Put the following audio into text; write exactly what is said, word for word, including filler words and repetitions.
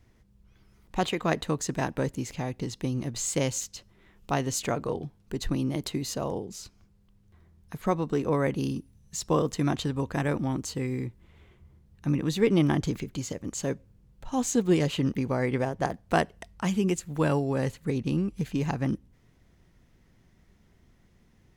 Patrick White talks about both these characters being obsessed by the struggle between their two souls. I've probably already spoiled too much of the book. I don't want to... I mean, it was written in nineteen fifty-seven, so possibly I shouldn't be worried about that, but I think it's well worth reading if you haven't